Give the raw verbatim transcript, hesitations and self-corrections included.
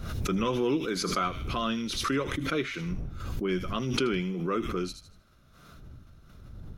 The novel is about Pine's preoccupation with undoing Roper's